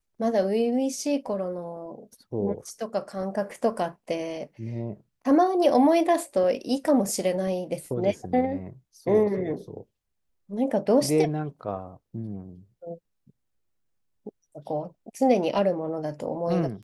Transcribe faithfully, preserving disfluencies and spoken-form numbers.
まだ初々しい頃の気持そちとか感覚とかって、う。ね。たまに思い出すといいかもしれないですね。そうですね。そうそううん。そなんかどうう。で、してなんか、うん。もこう常にあるものだと思いがうん。